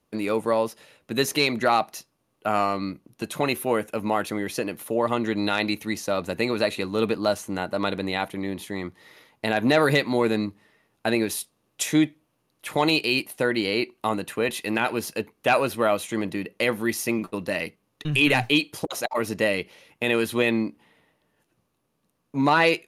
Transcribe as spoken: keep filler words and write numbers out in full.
in the overalls. But this game dropped um, the twenty-fourth of March, and we were sitting at four hundred ninety-three subs. I think it was actually a little bit less than that. That might have been the afternoon stream. And I've never hit more than, I think it was two twenty-eight thirty-eight on the Twitch, and that was a, that was where I was streaming, dude, every single day, mm-hmm. eight eight plus hours a day. And it was when my